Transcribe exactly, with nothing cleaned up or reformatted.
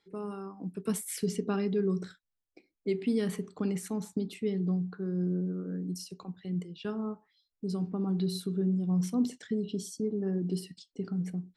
pas, on ne peut pas se séparer de l'autre. Et puis, il y a cette connaissance mutuelle. Donc, euh, ils se comprennent déjà. Ils ont pas mal de souvenirs ensemble. C'est très difficile euh, de se quitter comme ça.